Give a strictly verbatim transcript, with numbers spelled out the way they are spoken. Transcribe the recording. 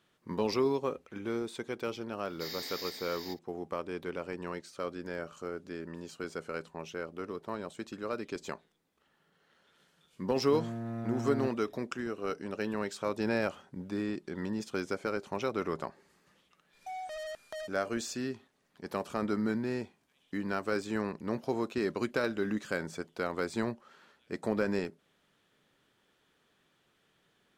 Bonjour, le secrétaire général va s'adresser à vous pour vous parler de la réunion extraordinaire des ministres des Affaires étrangères de l'OTAN et ensuite il y aura des questions. Bonjour, nous venons de conclure une réunion extraordinaire des ministres des Affaires étrangères de l'OTAN. La Russie est en train de mener une invasion non provoquée et brutale de l'Ukraine. Cette invasion est condamnée